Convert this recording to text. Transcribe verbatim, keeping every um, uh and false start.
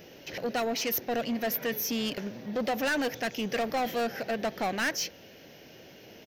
Udało się sporo inwestycji budowlanych, takich drogowych dokonać.